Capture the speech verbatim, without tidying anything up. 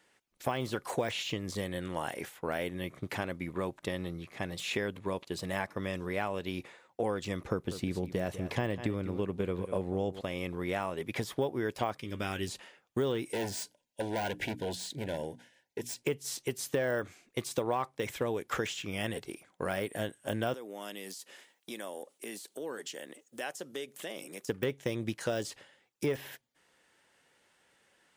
finds their questions in in life, right? And it can kind of be roped in, and you kind of share the rope. There's an acronym: reality, origin, purpose, purpose evil, death, death, and kind of doing a little bit of a, a role play in reality. Because what we were talking about is really is a lot of people's, you know, it's it's it's their it's the rock they throw at Christianity, right? A, another one is, you know, is origin. That's a big thing. It's a big thing because if